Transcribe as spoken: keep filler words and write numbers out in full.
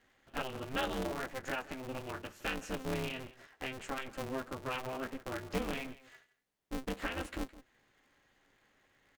pedal to the metal, or if you're drafting a little more defensively and, and trying to work around what other people are doing, they kind of